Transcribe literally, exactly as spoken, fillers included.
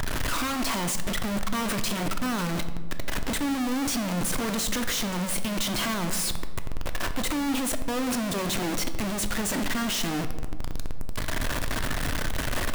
contest between poverty and pride, between the maintenance or destruction of his ancient house, between his old engagement and his present passion.